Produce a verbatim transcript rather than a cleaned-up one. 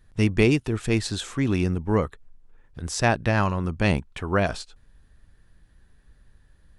They bathed their faces freely in the brook and sat down on the bank to rest.